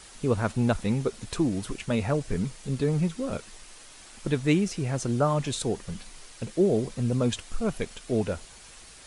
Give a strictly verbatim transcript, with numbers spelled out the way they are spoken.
he will have nothing but the tools which may help him in doing his work. But of these he has a large assortment, and all in the most perfect order.